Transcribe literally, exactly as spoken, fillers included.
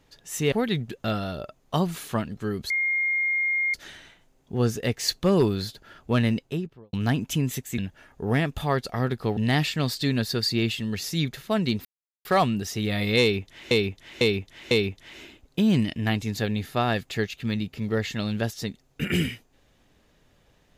See, reported uh, of front groups was exposed when in April nineteen sixty, Rampart's article, National Student Association received funding from the C I A. A, A, A. In nineteen seventy-five, Church Committee Congressional Investi-